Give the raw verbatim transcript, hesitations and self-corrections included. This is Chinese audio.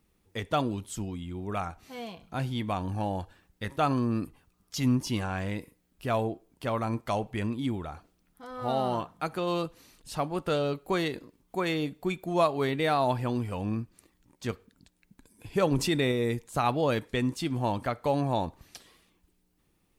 会当有自由啦，啊，希望吼会当真正的交交人交朋友啦，吼、哦，啊个差不多过过几句啊话了，雄雄就向即个查某的编辑吼，甲讲吼，